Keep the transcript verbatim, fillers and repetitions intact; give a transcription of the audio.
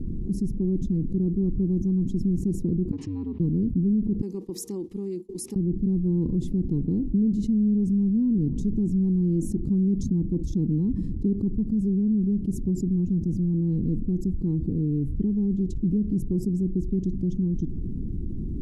Dyskusji społecznej, która była prowadzona przez Ministerstwo Edukacji Narodowej. W wyniku tego powstał projekt ustawy Prawo oświatowe. My dzisiaj nie rozmawiamy, czy ta zmiana jest konieczna, potrzebna, tylko pokazujemy, w jaki sposób można te zmiany w placówkach wprowadzić i w jaki sposób zabezpieczyć też nauczycieli.